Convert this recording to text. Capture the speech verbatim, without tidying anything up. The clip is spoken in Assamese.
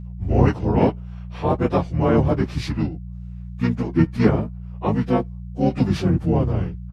মই ঘৰত সাপ এটা সোমাই অহা দেখিছিলো, কিন্তু এতিয়া আমি তাক ক'তো বিচাৰি পোৱা নাই।